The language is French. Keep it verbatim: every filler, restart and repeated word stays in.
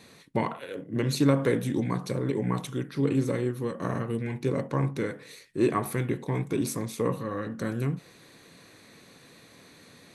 Bon, euh, même s'il a perdu au match aller, au match retour, ils arrivent à remonter la pente euh, et en fin de compte, il s'en sort euh, gagnant.